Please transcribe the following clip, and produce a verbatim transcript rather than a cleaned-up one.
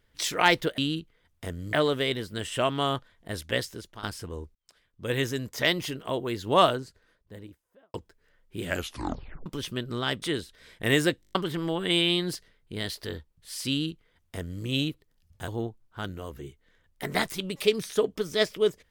try to be and elevate his neshama as best as possible. But his intention always was that he felt he has to accomplishment in life, and his accomplishment means he has to see and meet Ahu Hanovi. And that he became so possessed with,